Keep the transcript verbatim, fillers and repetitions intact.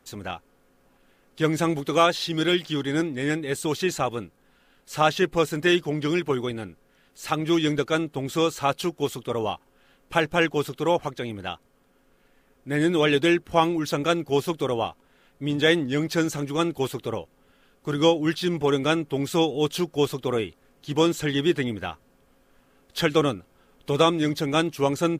있습니다. 경상북도가 심혈을 기울이는 내년 에스오씨 사업은 사십 퍼센트의 공정을 보이고 있는 상주 영덕간 동서 사축 고속도로와 팔십팔 고속도로 확장입니다. 내년 완료될 포항 울산 간 고속도로와 민자인 영천 상주 간 고속도로, 그리고 울진 보령 간 동서 오축 고속도로의 기본 설계비 등입니다. 철도는 도담 영천 간 중앙선